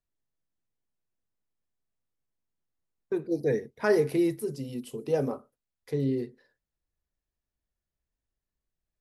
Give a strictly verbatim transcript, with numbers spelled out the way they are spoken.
对对对，它也可以自己储电嘛，可以。